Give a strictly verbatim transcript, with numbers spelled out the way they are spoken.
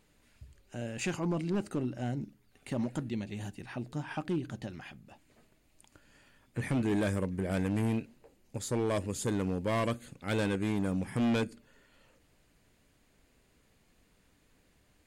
شيخ عمر، لنذكر الآن كمقدمة لهذه الحلقة حقيقة المحبة. الحمد لله رب العالمين، وصلى الله وسلم وبارك على نبينا محمد